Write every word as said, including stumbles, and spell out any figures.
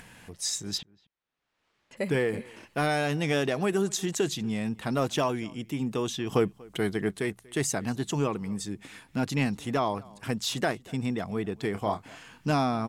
慈禧。对，呃，那个两位都是，其实这几年谈到教育，一定都是会对这个最最闪亮、最重要的名字。那今天很提到，很期待听听两位的对话。那